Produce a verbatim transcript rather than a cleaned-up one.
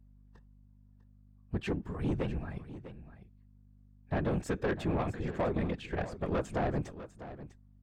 What's your breathing like? Now don't sit there too long because you're probably gonna get stressed. But let's dive into let's dive into